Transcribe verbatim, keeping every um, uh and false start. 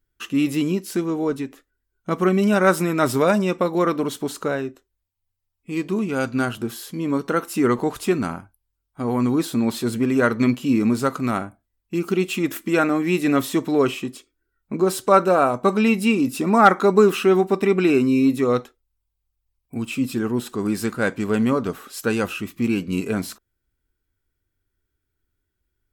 единицы выводит, а про меня разные названия по городу распускает. Иду я однажды мимо трактира Кухтина, а он высунулся с бильярдным кием из окна и кричит в пьяном виде на всю площадь: «Господа, поглядите, марка, бывшая в употреблении, идет!» Учитель русского языка Пивомедов, стоявший в передней Энск,